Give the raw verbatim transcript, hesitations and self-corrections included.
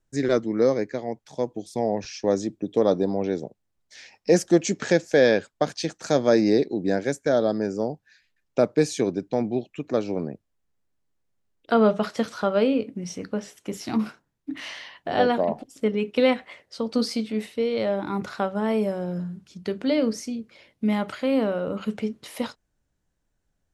la douleur et quarante-trois pour cent ont choisi plutôt la démangeaison. Est-ce que tu préfères partir travailler ou bien rester à la maison, taper sur des tambours toute la journée? Ah, bah partir travailler, mais c'est quoi cette question? Ah, la D'accord. réponse, elle est claire. Surtout si tu fais euh, un travail euh, qui te plaît aussi. Mais après, euh, répé- faire